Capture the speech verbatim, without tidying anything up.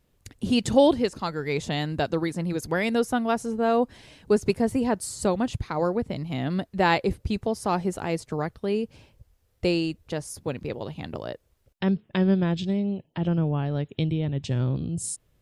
He told his congregation that the reason he was wearing those sunglasses, though, was because he had so much power within him that if people saw his eyes directly, they just wouldn't be able to handle it. I'm I'm imagining, I don't know why, like Indiana Jones